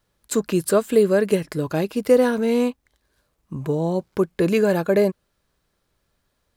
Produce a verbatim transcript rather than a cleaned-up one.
चुकीचो फ्लेवर घेतलो काय कितें रे हावें? बोब पडटली घराकडेन.